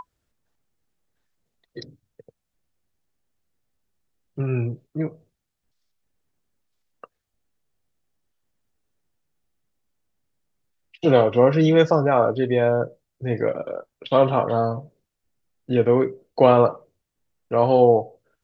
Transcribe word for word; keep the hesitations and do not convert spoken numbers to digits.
嗯，因为是的，主要是因为放假了，这边那个商场啊也都关了，然后